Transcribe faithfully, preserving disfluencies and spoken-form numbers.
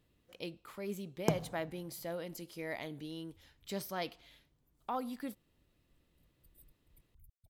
a crazy bitch by being so insecure and being just like, all you could